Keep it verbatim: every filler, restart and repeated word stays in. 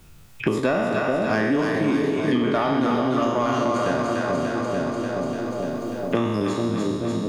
شوف ده هيحيي المتعلم من أربعة وعشرين ساعة.